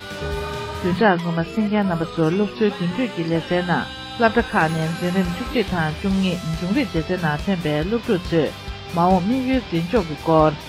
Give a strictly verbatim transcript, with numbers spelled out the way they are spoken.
Tuja ngoma singya namba zo lukchu tunju ki leze na labda ka nian zinim chukchi tan chungi njungri jeze na tenbe lukchu zu mao mingyu zinjo gu kor